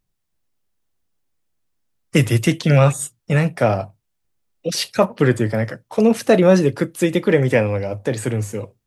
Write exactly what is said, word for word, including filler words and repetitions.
え、出てきます。え、なんか、推しカップルというか、なんか、この二人マジでくっついてくれみたいなのがあったりするんすよ。